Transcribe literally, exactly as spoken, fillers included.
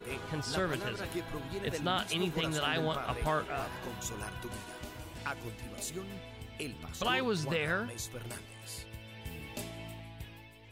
conservatism. It's not anything that I want a part of. But I was there.